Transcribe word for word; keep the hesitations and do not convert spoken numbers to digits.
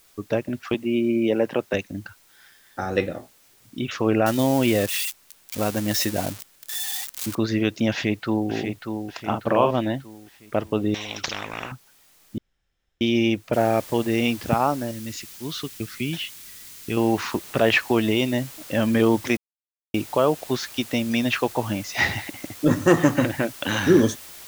O técnico foi de eletrotécnica. Ah, legal. E foi lá no I F, lá da minha cidade. Inclusive eu tinha feito, feito, feito a prova, né, feito, para poder entrar lá. E, e para poder entrar, né, nesse curso que eu fiz, eu para escolher, né, é o meu critério, qual é o curso que tem menos concorrência.